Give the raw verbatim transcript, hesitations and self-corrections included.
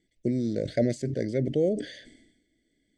كل خمس ست اجزاء بتوعه